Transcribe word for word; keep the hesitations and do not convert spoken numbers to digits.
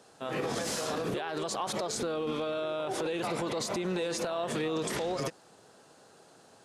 Ja, het was aftasten. We verdedigden goed als team de eerste helft. We hielden het vol.